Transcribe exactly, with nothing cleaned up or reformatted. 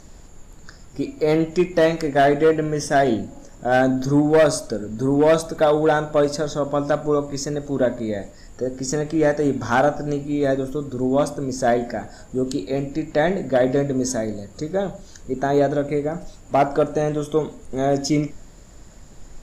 कि anti tank guided missile Dhruvastra Dhruvastra का उड़ान परीक्षण सफलतापूर्वक किसी ने पूरा किया है, तो किसी ने किया है तो ये भारत ने किया है दोस्तों ध्रुवस्त्र मिसाइल का, जो कि एंटी टैंक गाइडेड मिसाइल है। ठीक है, इतना याद रखिएगा। बात करते हैं दोस्तों चीन